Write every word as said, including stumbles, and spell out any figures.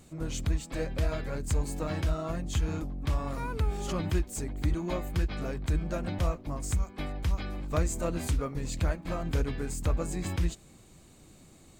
Mir spricht der Ehrgeiz aus deiner Einschip, Mann. Schon witzig, wie du auf Mitleid in deinem Park machst. Weißt alles über mich, kein Plan, wer du bist, aber siehst mich